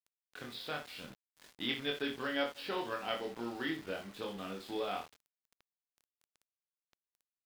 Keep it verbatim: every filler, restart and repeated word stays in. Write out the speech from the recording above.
conception. Even if they bring up children, I will bereave them till none is left.